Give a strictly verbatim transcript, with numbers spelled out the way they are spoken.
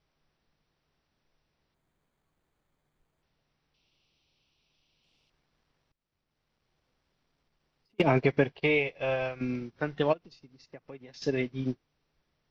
Sì, anche perché ehm, tante volte si rischia poi di essere di